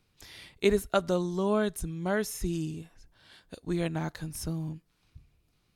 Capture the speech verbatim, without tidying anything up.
It is of the Lord's mercies that we are not consumed.